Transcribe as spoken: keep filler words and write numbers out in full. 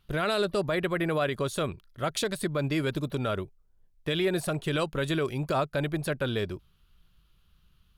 ప్రాణాలతో బయటపడిన వారి కోసం రక్షక సిబ్బంది వెతుకుతున్నారు. తెలియని సంఖ్యలో ప్రజలు ఇంకా కనిపించటల్లేదు.